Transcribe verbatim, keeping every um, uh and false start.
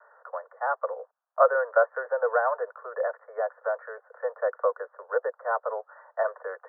Coin Capital. Other investors in the round include F T X Ventures, fintech-focused Ribbit Capital, M thirteen.